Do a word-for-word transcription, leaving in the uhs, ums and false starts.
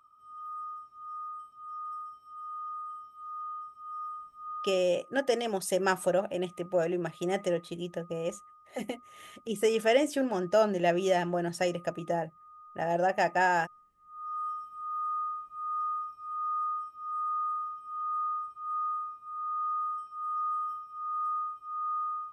Que no tenemos semáforos en este pueblo, imagínate lo chiquito que es. Y se diferencia un montón de la vida en Buenos Aires capital. La verdad que acá,